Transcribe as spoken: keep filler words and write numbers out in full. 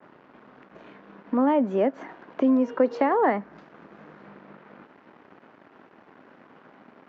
Молодец. Ты не скучала?